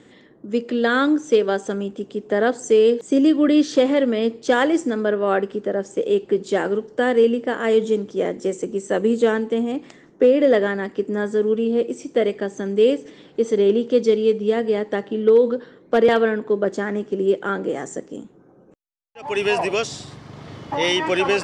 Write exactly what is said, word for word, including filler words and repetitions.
विकलांग सेवा समिति की तरफ से सिलीगुड़ी शहर में चालीस नंबर वार्ड की तरफ से एक जागरूकता रैली का आयोजन किया। जैसे कि सभी जानते हैं पेड़ लगाना कितना जरूरी है, इसी तरह का संदेश इस रैली के जरिए दिया गया ताकि लोग पर्यावरण को बचाने के लिए आगे आ सकें। परिवेश दिवस এই পরিবেশ